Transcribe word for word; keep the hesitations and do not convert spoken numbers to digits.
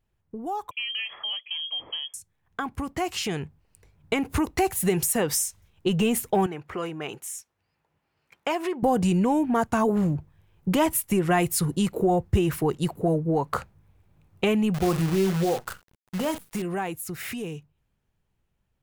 work and protection and protect themselves against unemployment. Everybody, no matter who, gets the right to equal pay for equal work. Anybody will work gets the right to fear